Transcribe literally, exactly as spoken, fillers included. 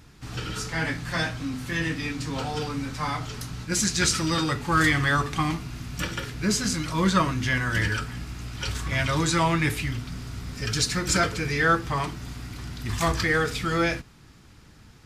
It's kind of cut and fitted into a hole in the top. This is just a little aquarium air pump. This is an ozone generator. And ozone, if you, it just hooks up to the air pump. You pump air through it.